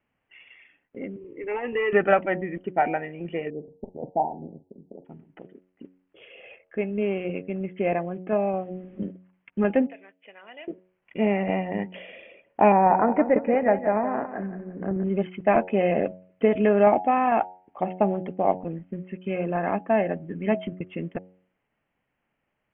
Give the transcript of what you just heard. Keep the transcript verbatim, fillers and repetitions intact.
In, in olandese, però poi tutti ti parlano in inglese, perché lo sanno, nel senso, lo fanno un po' tutti. Quindi, quindi sì, era molto, molto internazionale, eh, eh, anche perché in realtà mm, è un'università che per l'Europa costa molto poco, nel senso che la rata era di duemilacinquecento